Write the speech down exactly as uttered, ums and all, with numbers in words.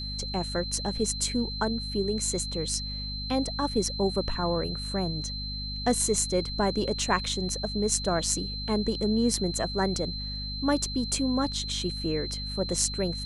efforts of his two unfeeling sisters and of his overpowering friend. Assisted by the attractions of Miss Darcy and the amusements of London, might be too much, she feared, for the strength